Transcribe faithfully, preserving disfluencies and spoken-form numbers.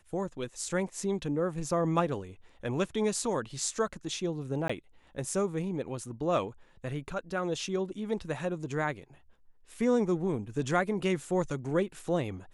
Forthwith strength seemed to nerve his arm mightily, and lifting his sword he struck at the shield of the knight, and so vehement was the blow that he cut down the shield even to the head of the dragon. Feeling the wound, the dragon gave forth a great flame,